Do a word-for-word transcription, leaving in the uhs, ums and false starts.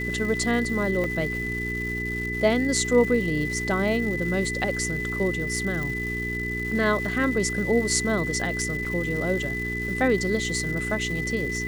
but to return to my Lord Bacon. Then the strawberry leaves dying with a most excellent cordial smell. Now, the Hanburys can always smell this excellent cordial odour, and very delicious and refreshing it is.